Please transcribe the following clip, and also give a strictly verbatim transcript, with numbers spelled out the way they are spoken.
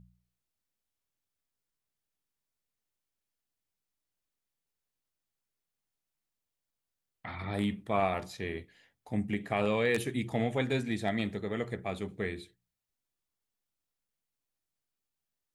Ay, parce, complicado eso. ¿Y cómo fue el deslizamiento? ¿Qué fue lo que pasó, pues?